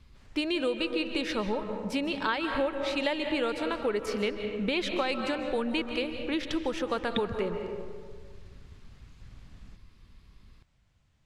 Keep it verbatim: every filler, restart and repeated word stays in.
তিনি রবি কীর্তি সহ, যিনি আইহোড় শিলালিপি রচনা করেছিলেন, বেশ কয়েকজন পণ্ডিতকে পৃষ্ঠপোষকতা করতেন।